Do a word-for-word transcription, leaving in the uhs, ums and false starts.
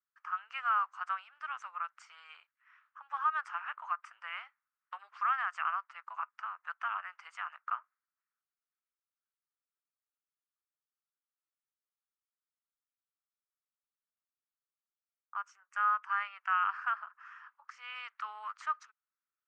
단기가 과정이 힘들어서 그렇지 한번 하면 잘 할 것 같은데 너무 불안해하지 않아도 될 것 같아. 몇 달 안엔 되지 않을까? 아 진짜 다행이다. 혹시 또 취업 준비